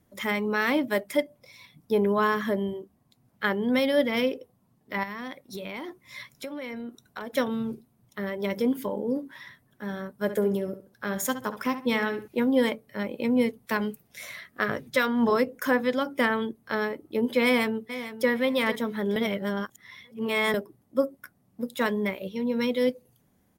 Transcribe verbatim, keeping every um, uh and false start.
thang máy và thích nhìn qua hình ảnh mấy đứa đấy đã vẽ. Chúng em ở trong à, nhà chính phủ à, và từ nhiều à, sắc tộc khác nhau, giống như à, giống như Tâm. À, trong buổi Covid lockdown, à, những trẻ em chơi với nhau trong hành lễ và nghe được bức bức tranh này, giống như mấy đứa